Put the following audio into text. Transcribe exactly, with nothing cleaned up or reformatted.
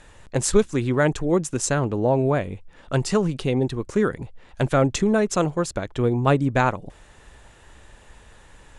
And swiftly he ran towards the sound a long way, until he came into a clearing, and found two knights on horseback doing mighty battle.